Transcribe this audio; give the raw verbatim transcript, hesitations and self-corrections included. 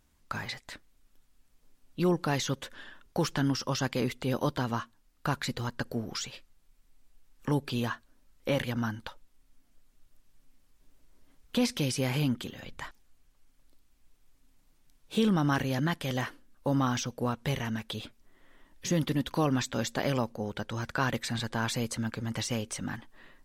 rinnakaiset. Julkaissut kustannusosakeyhtiö Otava kaksituhattakuusi. Lukija Erja Manto. Keskeisiä henkilöitä. Hilma-Maria Mäkelä, omaa sukua Perämäki, syntynyt kolmastoista elokuuta tuhatkahdeksansataaseitsemänkymmentäseitsemän,